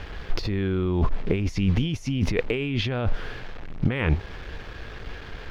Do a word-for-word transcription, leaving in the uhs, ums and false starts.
to A C D C to Asia. Man,